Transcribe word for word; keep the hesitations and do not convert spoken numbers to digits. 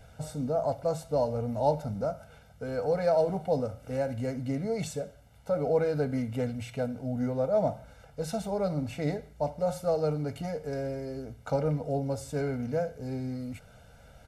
Aslında Atlas Dağları'nın altında e, oraya Avrupalı eğer gel, geliyor ise tabii oraya da bir gelmişken uğruyorlar ama esas oranın şeyi Atlas Dağları'ndaki e, karın olması sebebiyle e,